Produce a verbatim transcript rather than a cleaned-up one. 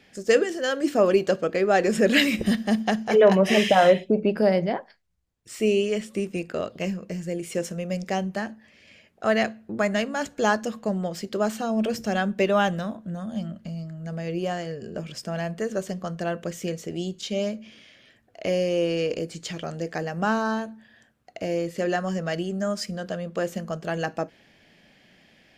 Estoy mencionando mis favoritos porque hay varios en realidad. El lomo saltado es típico de allá. Sí, es típico, es, es delicioso, a mí me encanta. Ahora, bueno, hay más platos como si tú vas a un restaurante peruano, ¿no? En, en la mayoría de los restaurantes vas a encontrar, pues sí, el ceviche, eh, el chicharrón de calamar, eh, si hablamos de marinos, si no, también puedes encontrar la papa